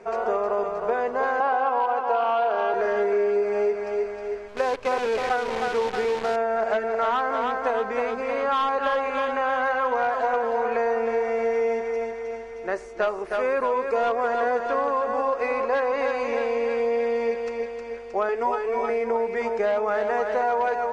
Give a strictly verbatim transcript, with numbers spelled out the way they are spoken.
ربنا وتعاليت لك الحمد بما أنعمت به علينا وأوليت نستغفرك ونتوب إليك ونؤمن بك ونتوكل